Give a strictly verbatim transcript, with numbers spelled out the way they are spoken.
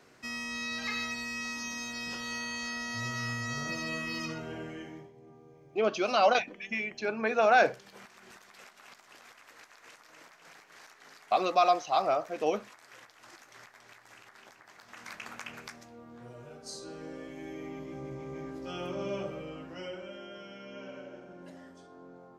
Nhưng mà chuyến nào đây? Đi chuyến mấy giờ đây? tám giờ ba mươi lăm sáng hả? Hay tối?